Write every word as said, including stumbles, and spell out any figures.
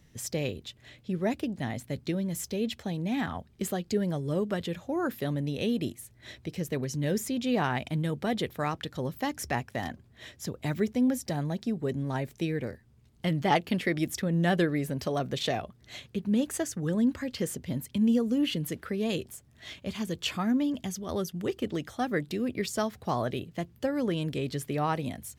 the stage. He recognized that doing a stage play now is like doing a low-budget horror film in the eighties, because there was no C G I and no budget for optical effects back then, so everything was done like you would in live theater. And that contributes to another reason to love the show. It makes us willing participants in the illusions it creates. It has a charming as well as wickedly clever do-it-yourself quality that thoroughly engages the audience.